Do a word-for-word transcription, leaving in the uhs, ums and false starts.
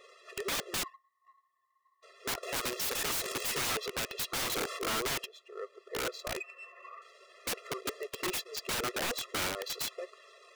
not having sufficient materials at my disposal for a register of the parasite, but from indications gathered elsewhere, I suspect